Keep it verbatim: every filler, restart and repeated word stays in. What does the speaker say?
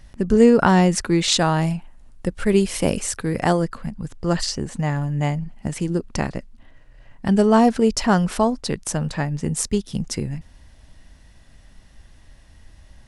The blue eyes grew shy, the pretty face grew eloquent with blushes now and then as he looked at it, and the lively tongue faltered sometimes in speaking to it.